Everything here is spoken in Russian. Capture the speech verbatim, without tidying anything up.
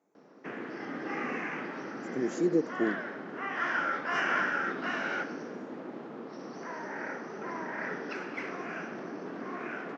Включи Дэдпул.